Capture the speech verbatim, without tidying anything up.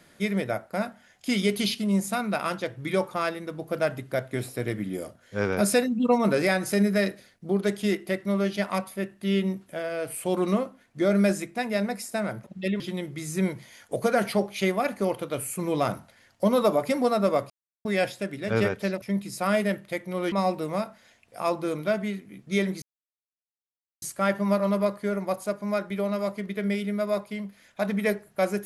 yirmi dakika ki yetişkin insan da ancak blok halinde bu kadar dikkat gösterebiliyor. Ha, Evet. senin durumunda yani seni de buradaki teknolojiye atfettiğin e, sorunu görmezlikten gelmek istemem. Teknolojinin bizim o kadar çok şey var ki ortada sunulan. Ona da bakayım, buna da bakayım. Bu yaşta bile cep Evet. telefonu çünkü sahiden teknoloji aldığıma aldığımda bir diyelim ki Skype'ım var ona bakıyorum, WhatsApp'ım var bir de ona bakayım, bir de mailime bakayım. Hadi bir de gazete